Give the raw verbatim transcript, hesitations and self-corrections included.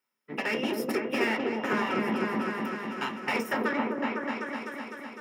I used to get, um, I I suffer